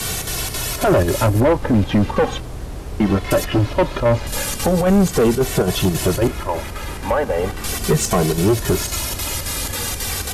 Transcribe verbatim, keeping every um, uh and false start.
Hello and welcome to Cross Reflection Podcast for Wednesday the thirteenth of April. My name is Simon Lucas.